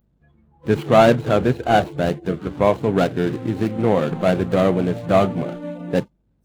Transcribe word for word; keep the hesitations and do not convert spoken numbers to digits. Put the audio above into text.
describes how this aspect of the fossil record is ignored by the Darwinist dogma